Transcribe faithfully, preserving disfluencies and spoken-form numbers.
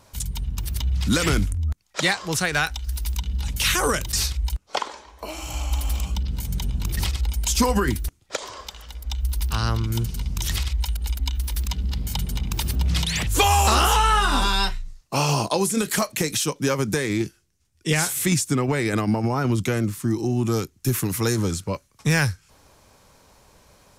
Lemon. Yeah, we'll take that. Carrot. Oh. Strawberry. Um. Ah! Oh, I was in a cupcake shop the other day. Yeah. Feasting away, and my mind was going through all the different flavours, but. Yeah.